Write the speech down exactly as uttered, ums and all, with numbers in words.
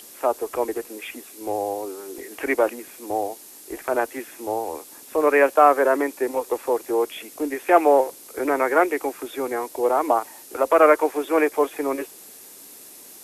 fatto come l'etnicismo, il tribalismo, il fanatismo, sono realtà veramente molto forti oggi, quindi siamo in una grande confusione ancora, ma la parola confusione forse non è